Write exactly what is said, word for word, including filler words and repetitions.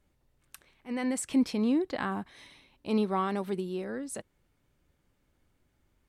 And then this continued uh, in Iran over the years.